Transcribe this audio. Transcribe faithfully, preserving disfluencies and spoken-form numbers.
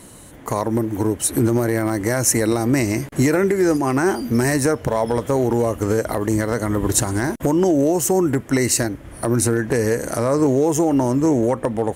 Carbon groups இந்த மாதிரியான case எல்லாமே இரண்டு விதமான மேஜர் ப்ராப்ளத்தை உருவாக்குது அப்படிங்கிறத கண்டுபிடிச்சாங்க. ஒன்று ஓசோன் டிப்ளேஷன் அப்படின்னு சொல்லிட்டு, அதாவது ஓசோனை வந்து ஓட்ட போட